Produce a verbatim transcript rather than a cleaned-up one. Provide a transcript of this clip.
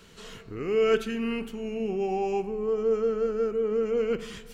et in tuo vere